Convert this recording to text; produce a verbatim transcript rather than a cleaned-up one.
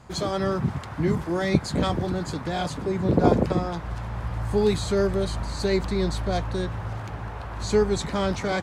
On her, new brakes, compliments of das cleveland dot com, fully serviced, safety inspected, service contract.